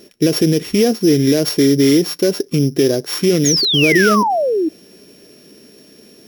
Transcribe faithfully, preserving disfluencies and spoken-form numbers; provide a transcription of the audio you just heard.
Las energías de enlace de estas interacciones varían